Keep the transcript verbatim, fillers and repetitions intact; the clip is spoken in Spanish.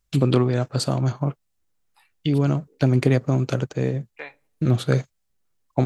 Cuando lo hubiera pasado mejor. Y bueno, también quería preguntarte, ¿Qué? no sé,